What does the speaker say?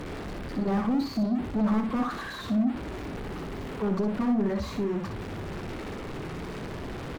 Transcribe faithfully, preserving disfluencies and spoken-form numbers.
La Russie y remporte son aux dépens de la Suède.